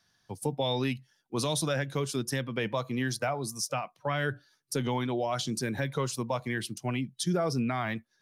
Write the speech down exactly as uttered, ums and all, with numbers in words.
Football League, was also the head coach of the Tampa Bay Buccaneers. That was the stop prior to going to Washington. Head coach of the Buccaneers from two thousand nine